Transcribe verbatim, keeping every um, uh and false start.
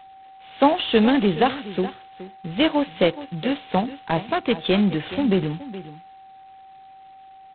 cent chemin des Arceaux, zéro sept deux cents à Saint-Étienne de Fontbellon.